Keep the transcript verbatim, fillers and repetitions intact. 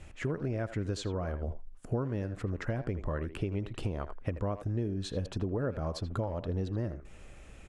Shortly after this arrival, four men from the trapping party came into camp and brought the news as to the whereabouts of Gaunt and his men.